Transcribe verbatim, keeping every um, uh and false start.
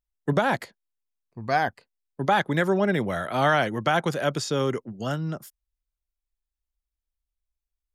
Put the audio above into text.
We're back. We're back. We're back. We never went anywhere. All right. We're back with episode one